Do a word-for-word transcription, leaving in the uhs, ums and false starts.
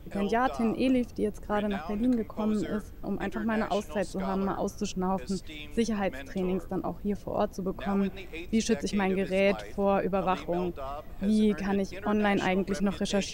Die Kandidatin Elif, die jetzt gerade nach Berlin gekommen ist, um einfach mal eine Auszeit zu haben, mal auszuschnaufen, Sicherheitstrainings dann auch hier vor Ort zu bekommen. Wie schütze ich mein Gerät vor Überwachung? Wie kann ich online eigentlich noch recherchieren?